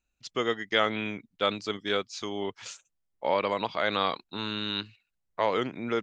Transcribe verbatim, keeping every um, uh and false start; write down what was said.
Burger gegangen, dann sind wir zu oh, da war noch einer, hm, oh, irgend 'ne